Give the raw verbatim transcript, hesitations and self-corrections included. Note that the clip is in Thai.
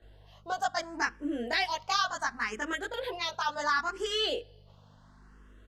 มันจะเป็นแบบได้ออสการ์มาจากไหนแต่มันก็ต้องทำงานตามเวลาป่ะพี่